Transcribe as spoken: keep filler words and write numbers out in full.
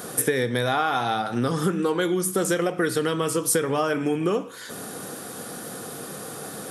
Este, me da... No, no me gusta ser la persona más observada del mundo.